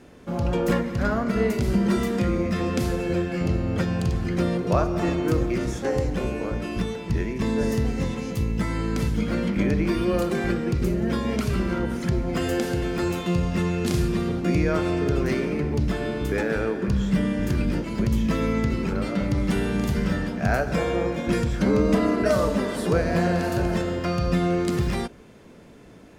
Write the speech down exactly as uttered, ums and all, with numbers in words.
What did Wilkie say? What did he say? Beauty was the beginning of fear. We are still able to bear witches to witches to us, as long as who knows where.